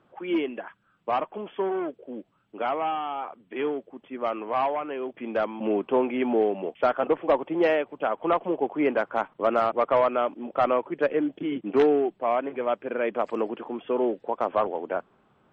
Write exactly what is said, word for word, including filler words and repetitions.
kuenda vari kumusoro uku ngavabvewo kuti vanhu vawanewo kupinda mutongi imomo. Saka ndofunga kuti nyaya yekuti hakuna kumuko kuenda ka vana vakawana mukana wekuita M P ndo pavanenge vaperera ipapo nokuti kumusoro uku kwakavharwa kudaro.